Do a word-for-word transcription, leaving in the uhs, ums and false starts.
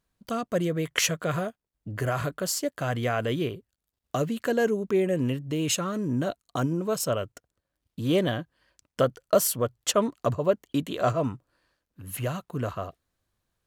गुणवत्तापर्यवेक्षकः ग्राहकस्य कार्यालये अविकलरूपेण निर्देशान् न अन्वसरत्, येन तत् अस्वच्छम् अभवत् इति अहं व्याकुलः।